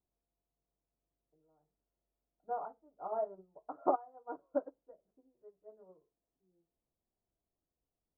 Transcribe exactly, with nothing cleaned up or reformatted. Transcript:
in life. No, I think I am. I am my worst pet peeve in general. Mm.